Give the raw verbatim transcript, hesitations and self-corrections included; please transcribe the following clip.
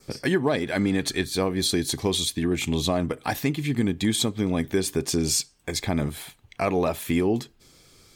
You're right. I mean, it's it's obviously it's the closest to the original design, but I think if you're going to do something like this that's as as kind of out of left field,